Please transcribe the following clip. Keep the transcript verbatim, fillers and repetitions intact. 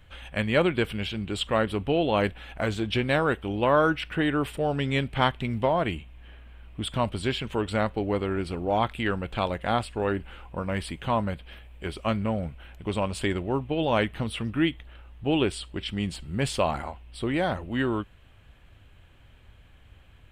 And the other definition describes a bolide as a generic large crater-forming impacting body, whose composition, for example, whether it is a rocky or metallic asteroid or an icy comet, is unknown. It goes on to say the word bolide comes from Greek bolis, which means missile. So yeah, we were